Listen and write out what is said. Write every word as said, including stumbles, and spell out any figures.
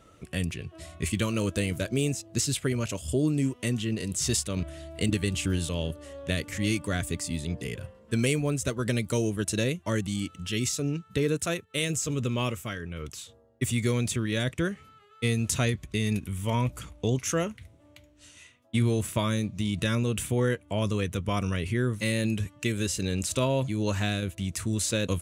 engine. If you don't know what any of that means, this is pretty much a whole new engine and system in DaVinci Resolve that create graphics using data. The main ones that we're going to go over today are the JSON data type and some of the modifier nodes. If you go into Reactor and type in Vonk Ultra, you will find the download for it all the way at the bottom right here, and give this an install. You will have the tool set of